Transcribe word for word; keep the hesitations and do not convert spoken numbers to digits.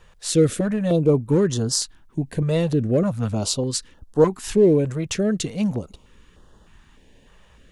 Sir Ferdinando Gorges, who commanded one of the vessels, broke through and returned to England.